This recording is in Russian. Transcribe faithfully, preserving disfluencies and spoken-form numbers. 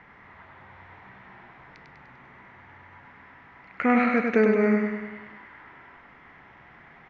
Каха тв.